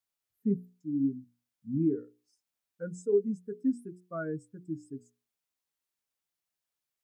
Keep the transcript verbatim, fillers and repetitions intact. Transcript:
fifteen years. And so these statistics by Statistics